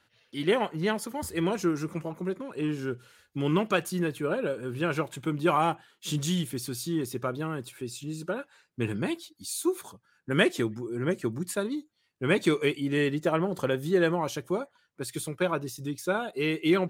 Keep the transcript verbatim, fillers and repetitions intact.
Il est en il est en souffrance et moi je je comprends complètement et je mon empathie naturelle, heu, vient genre tu peux me dire: «Ah Shinji il fait ceci et c'est pas bien et tu fais ci, c'est pas là». Mais le mec, il souffre. Le mec est au bout le mec est au bout de sa vie. Le mec, heu, il est littéralement entre la vie et la mort à chaque fois parce que son père a décidé que ça et et en